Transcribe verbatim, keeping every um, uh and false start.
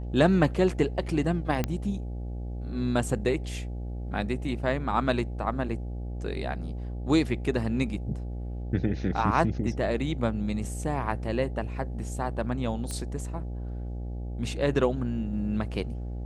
لما اكلت الاكل ده معدتي ما صدقتش، معدتي فاهم عملت عملت يعني وقفت كده هنجت. قعدت تقريبا من الساعة تلاتة لحد الساعة تمانية ونص تسعة مش قادر اقوم من مكاني.